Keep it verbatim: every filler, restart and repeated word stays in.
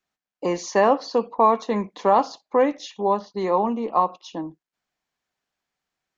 A self-supporting truss bridge was the only option.